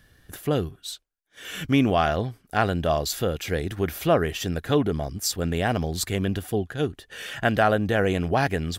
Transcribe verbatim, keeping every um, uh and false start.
with flows. Meanwhile, Alandar's fur trade would flourish in the colder months when the animals came into full coat, and Alandarian wagons